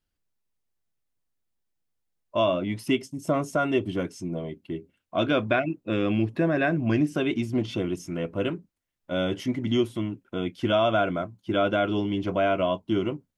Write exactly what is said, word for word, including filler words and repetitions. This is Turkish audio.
Aa, yüksek lisans sen de yapacaksın demek ki. Aga ben e, muhtemelen Manisa ve İzmir çevresinde yaparım. E, çünkü biliyorsun e, kira vermem. Kira derdi olmayınca bayağı rahatlıyorum.